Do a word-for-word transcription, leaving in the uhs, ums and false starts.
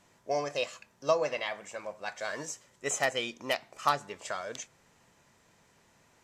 one with a lower than average number of electrons. This has a net positive charge.